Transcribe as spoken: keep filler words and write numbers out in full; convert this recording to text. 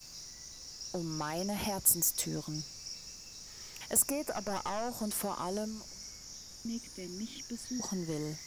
um meine Herzenstüren. Es geht aber auch und vor allem um den mich besuchen will.